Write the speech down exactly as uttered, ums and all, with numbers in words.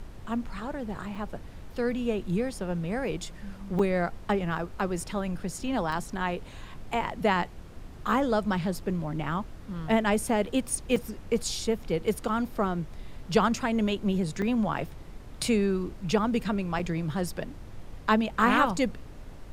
I'm prouder that I have a thirty-eight years of a marriage mm-hmm. where, you know, I, I was telling Christina last night uh, that I love my husband more now. Mm. And I said, it's it's it's shifted. It's gone from John trying to make me his dream wife to John becoming my dream husband. I mean, wow. I have to,